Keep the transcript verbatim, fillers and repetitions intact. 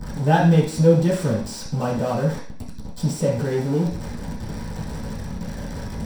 That makes no difference, my daughter, he said gravely.